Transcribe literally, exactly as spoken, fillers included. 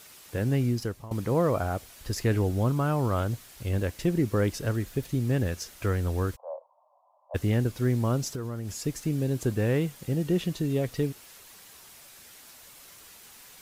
Then they use their Pomodoro app to schedule one mile run and activity breaks every fifty minutes during the workday. At the end of three months, they're running sixty minutes a day in addition to the activity.